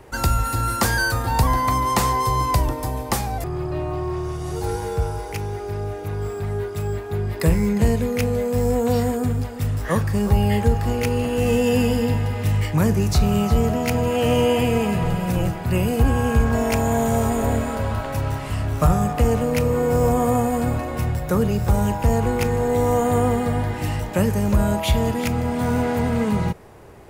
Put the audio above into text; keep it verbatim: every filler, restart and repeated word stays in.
కళ్ళలో ఒక వేడుకై మది చేరలే ప్రేమ పాటలో తొలి పాటలో ప్రథమాక్షరం